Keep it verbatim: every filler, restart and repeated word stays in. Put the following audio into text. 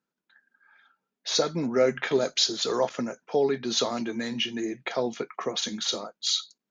Sudden road collapses are often at poorly designed and engineered culvert crossing sites.